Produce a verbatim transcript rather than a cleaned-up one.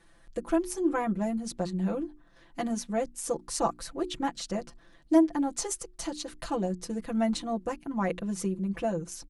The crimson rambler in his buttonhole, and his red silk socks, which matched it, lent an artistic touch of colour to the conventional black and white of his evening clothes.